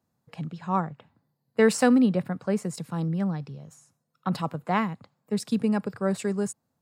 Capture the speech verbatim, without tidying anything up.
can be hard. There are so many different places to find meal ideas. On top of that, there's keeping up with grocery lists